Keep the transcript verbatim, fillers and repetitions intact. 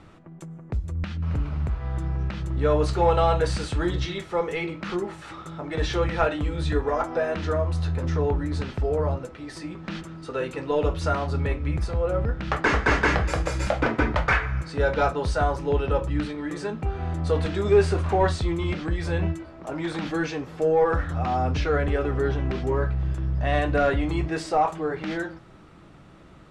Yo, what's going on? This is Regi from eighty proof. I'm going to show you how to use your Rock Band drums to control Reason four on the P C so that you can load up sounds and make beats and whatever. See, I've got those sounds loaded up using Reason. So to do this, of course, you need Reason. I'm using version four. Uh, I'm sure any other version would work. And uh, you need this software here.